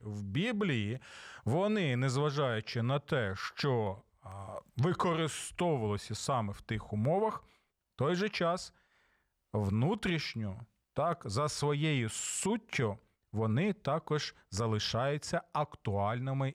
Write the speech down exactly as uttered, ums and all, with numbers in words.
В Біблії вони, незважаючи на те, що використовувалося саме в тих умовах, в той же час внутрішньо, так, за своєю суттю, вони також залишаються актуальними